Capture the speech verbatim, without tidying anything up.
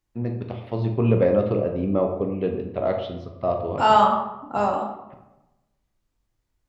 انك بتحفظي كل بياناته القديمة وكل الانتراكشنز بتاعته وهكذا. اه اه.